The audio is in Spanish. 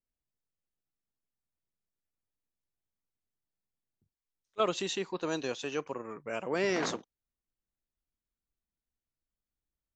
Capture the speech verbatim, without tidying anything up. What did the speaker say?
Claro, sí, sí, justamente, o sea, yo por vergüenza,